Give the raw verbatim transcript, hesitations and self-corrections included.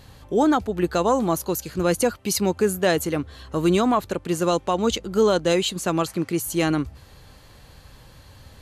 Он опубликовал в «Московских новостях» письмо к издателям. В нем автор призывал помочь голодающим самарским крестьянам.